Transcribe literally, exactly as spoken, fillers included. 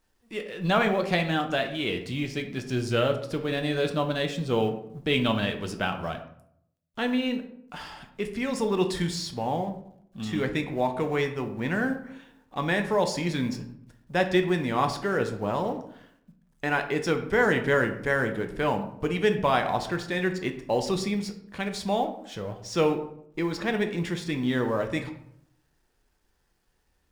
Knowing what came out that year, do you think this deserved to win any of those nominations, or being nominated was about right? I mean, it feels a little too small mm. to, I think, walk away the winner. A Man for All Seasons, that did win the Oscar as well. And I, it's a very, very, very good film. But even by Oscar standards, it also seems kind of small. Sure. So it was kind of an interesting year where I think